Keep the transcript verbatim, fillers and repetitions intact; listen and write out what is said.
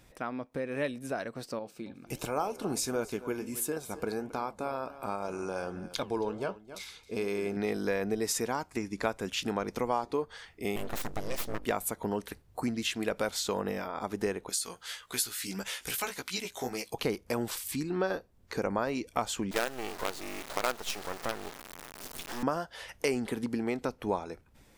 trama per realizzare questo film. E tra l'altro mi sembra che quell'edizione sia stata presentata al, a Bologna e nel, nelle serate dedicate al cinema ritrovato, e in questa bellissima piazza con oltre quindicimila persone a, a vedere questo, questo film, per far capire come, ok, è un film che oramai ha sugli anni quasi quaranta cinquanta anni, ma è incredibilmente attuale.